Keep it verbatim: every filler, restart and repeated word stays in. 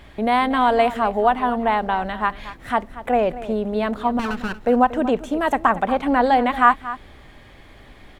แน่นอนเลยค่ะเพราะว่าทางโรงแรมเรานะคะคัดเกรดพรีเมียมเข้ามาค่ะเป็นวัตถุดิบที่มาจากต่างประเทศทั้งนั้นเลยนะคะ